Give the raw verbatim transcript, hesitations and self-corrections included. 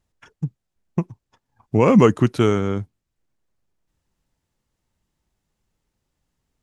Ouais, bah écoute, euh,